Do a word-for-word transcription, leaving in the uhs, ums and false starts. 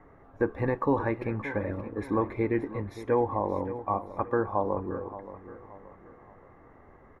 The Pinnacle Hiking Trail is located in Stowe Hollow off Upper Hollow Road.